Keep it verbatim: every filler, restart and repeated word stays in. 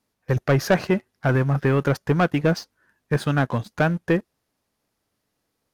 El paisaje, además de otras temáticas, es una constante